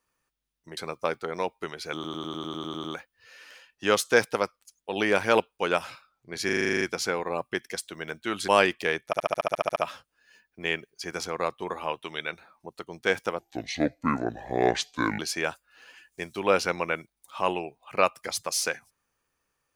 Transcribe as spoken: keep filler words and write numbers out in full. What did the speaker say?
miksänä taitojen oppimiselle. Jos tehtävät on liian helppoja, niin siitä seuraa pitkästyminen, tylsi vaikeita, niin siitä seuraa turhautuminen. Mutta kun tehtävät on sopivan haasteellisia, niin tulee semmoinen halu ratkaista se